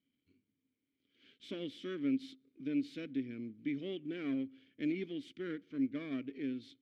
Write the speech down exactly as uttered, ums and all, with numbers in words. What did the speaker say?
Saul's servants then said to him, "Behold, now an evil spirit from God is